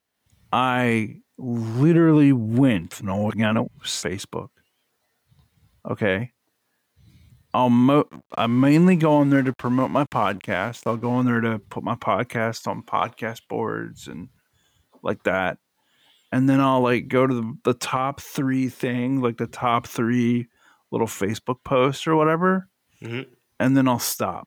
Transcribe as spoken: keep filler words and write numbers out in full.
I literally went, no, again, it was Facebook. Okay. I'll mo- I mainly go on there to promote my podcast. I'll go on there to put my podcast on podcast boards and like that. And then I'll like go to the, the top three thing, like the top three little Facebook posts or whatever. Mm-hmm. And then I'll stop.